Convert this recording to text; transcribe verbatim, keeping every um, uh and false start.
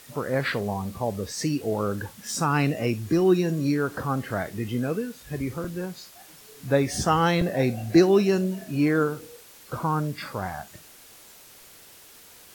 upper echelon called the Sea Org sign a billion-year contract. Did you know this? Have you heard this? They sign a billion-year contract